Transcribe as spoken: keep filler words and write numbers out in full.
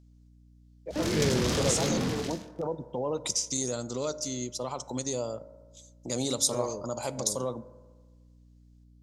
بس عايز اقول لك الكوميديا برضه اتطورت كتير، يعني دلوقتي بصراحه الكوميديا جميله، بصراحه اه انا بحب اه اتفرج.